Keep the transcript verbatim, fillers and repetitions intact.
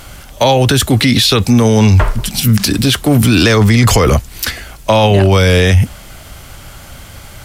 og det skulle give sådan nogle... Det, det skulle lave vilde krøller. Og ja. øh,